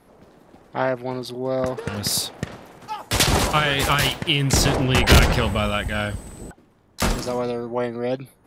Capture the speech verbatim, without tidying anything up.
I have one as well. Nice. I I instantly got killed by that guy. Is that why they're wearing red?